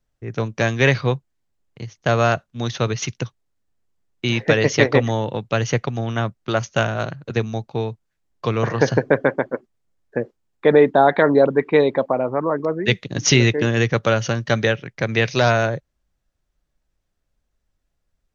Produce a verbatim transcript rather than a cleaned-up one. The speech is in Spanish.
eh, Don Cangrejo estaba muy suavecito y parecía como, o parecía como una plasta de moco color rosa. Que necesitaba cambiar de que de caparazón o algo así. De, sí, Creo de, que de caparazón, cambiar, cambiar la,